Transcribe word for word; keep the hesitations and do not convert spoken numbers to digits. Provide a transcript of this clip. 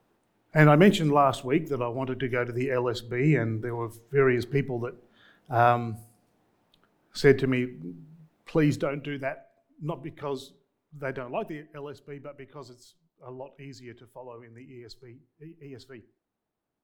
And I mentioned last week that I wanted to go to the L S B, and there were various people that um, said to me, please don't do that, not because they don't like the L S B, but because it's a lot easier to follow in the E S V.